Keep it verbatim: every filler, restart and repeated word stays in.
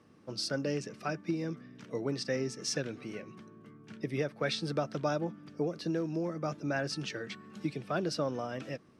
on Sundays at five p.m. or Wednesdays at seven p.m. If you have questions about the Bible or want to know more about the Madison Church, you can find us online at